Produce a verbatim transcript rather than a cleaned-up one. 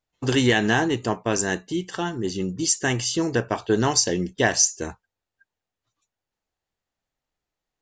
Andriana n'étant pas un titre, mais une distinction d'appartenance à une caste.